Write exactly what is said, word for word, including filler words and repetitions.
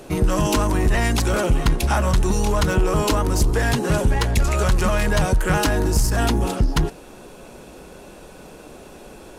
You know how it ends, girl. I don't do on the low, I'm a spender. She gon' join that cry in December.